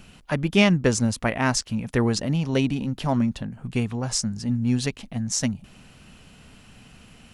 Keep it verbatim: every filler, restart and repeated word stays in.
I began business by asking if there was any lady in Kilmington who gave lessons in music and singing.